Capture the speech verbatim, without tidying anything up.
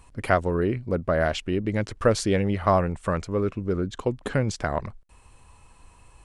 The cavalry, led by Ashby, began to press the enemy hard in front of a little village called Kernstown.